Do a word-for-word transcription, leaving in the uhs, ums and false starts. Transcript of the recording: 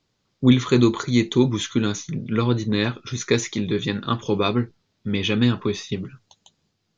Wilfredo Prieto bouscule ainsi l'ordinaire jusqu'à ce qu'il devienne improbable, mais jamais impossible.